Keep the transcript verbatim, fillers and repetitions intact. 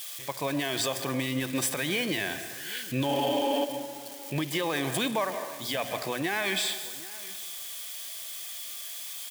Поклоняюсь, завтра у меня нет настроения, но мы делаем выбор, я поклоняюсь.